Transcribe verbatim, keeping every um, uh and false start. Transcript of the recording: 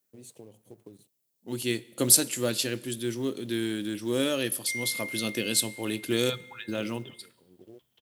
services qu'on leur propose. Ok, comme ça tu vas attirer plus de, joueurs, de, de joueurs et forcément ce sera plus intéressant pour les clubs, pour les agents, tout ça. En gros,